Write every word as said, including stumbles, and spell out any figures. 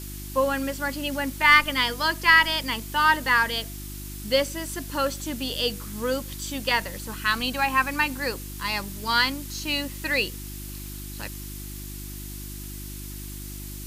But when Miss Martini went back and I looked at it and I thought about it, this is supposed to be a group together. So how many do I have in my group? I have one, two, three.